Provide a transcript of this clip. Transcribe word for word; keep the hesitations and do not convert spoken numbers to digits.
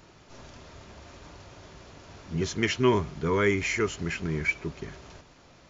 Не смешно, давай еще смешные штуки.